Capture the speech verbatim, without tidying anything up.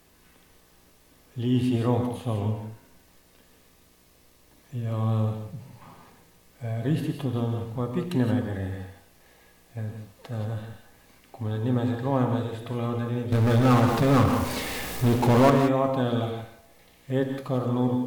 Liisi Rohtsalu. ja ristitud on kohe pikk nimekiri, et kui me need nimesid loeme, siis tulevad need inimesed meil näo ette ka. Nikolai Adel, Edgar Nurk,